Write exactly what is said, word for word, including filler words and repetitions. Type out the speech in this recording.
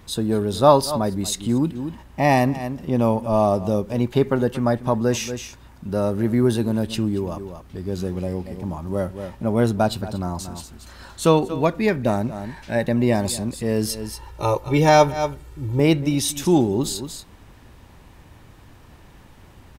So your results might be skewed, and you know uh, the any paper that you might publish, the reviewers are going to chew you up because they were like, okay, come on, where you know where's the batch effect analysis? So what we have done at M D Anderson is uh, we have made these tools